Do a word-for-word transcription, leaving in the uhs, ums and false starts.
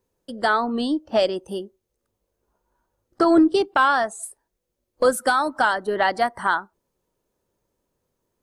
एक गांव में ठहरे थे। तो उनके पास उस गांव का जो राजा था